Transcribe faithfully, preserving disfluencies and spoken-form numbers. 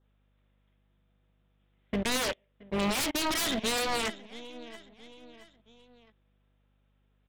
Сбер, у меня день рождения.